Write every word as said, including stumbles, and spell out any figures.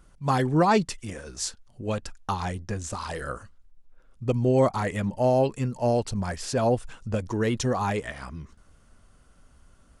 My right is what I desire. The more I am all in all to myself, the greater I am.